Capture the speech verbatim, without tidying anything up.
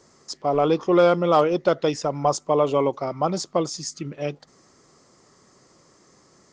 Spala letlola ya melao e tataisang masepala jwalo ka Municipal System Act